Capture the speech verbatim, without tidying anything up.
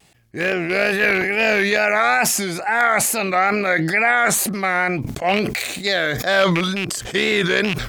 Your ass is arse and I'm the grass man, punk, you hellbent heathen.